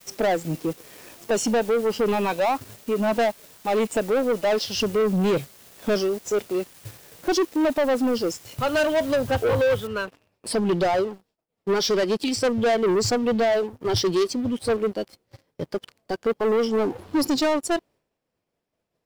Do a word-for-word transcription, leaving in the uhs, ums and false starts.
праздники. Спасибо Богу, что на ногах, и надо молиться Богу дальше, чтобы был мир. Хожу в церкви. Хожу ну, по возможности. По-народному, как положено. Соблюдаю. Наши родители соблюдали, мы соблюдаем. Наши дети будут соблюдать. Это так и положено. Ну, сначала в церковь.